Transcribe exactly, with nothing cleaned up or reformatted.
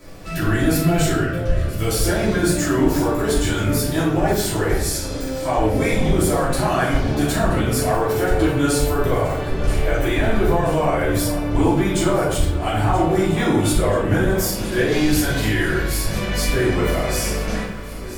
Victory is measured. The same is true for Christians in life's race. How we use our time determines our effectiveness for God. At the end of our lives, we'll be judged on how we used our minutes, days, and years. Stay with us.